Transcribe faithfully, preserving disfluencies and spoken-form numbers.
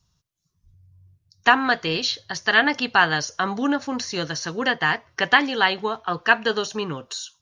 Tanmateix, estaran equipades amb una funció de seguretat que talli l'aigua al cap de dos minuts.